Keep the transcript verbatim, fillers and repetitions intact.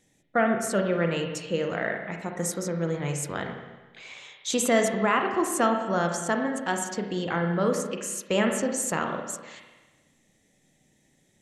From Sonia Renee Taylor. I thought this was a really nice one. She says, radical self-love summons us to be our most expansive selves.